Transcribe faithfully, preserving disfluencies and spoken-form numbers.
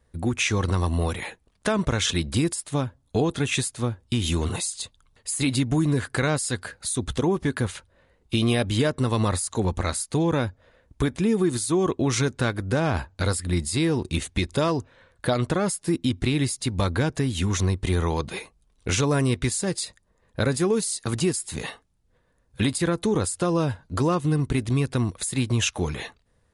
берегу Черного моря. Там прошли детство, отрочество и юность. Среди буйных красок субтропиков и необъятного морского простора пытливый взор уже тогда разглядел и впитал контрасты и прелести богатой южной природы. Желание писать родилось в детстве. Литература стала главным предметом в средней школе.